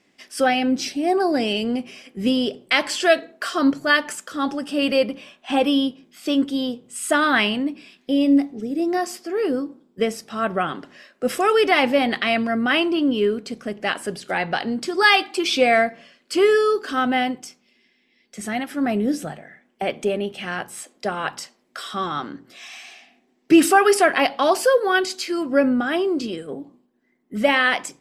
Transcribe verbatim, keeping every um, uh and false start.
So I am channeling the extra complex, complicated, heady, thinky sign in leading us through this pod romp. Before we dive in, I am reminding you to click that subscribe button, to like, to share, to comment, to sign up for my newsletter at danny katz dot com. Before we start, I also want to remind you that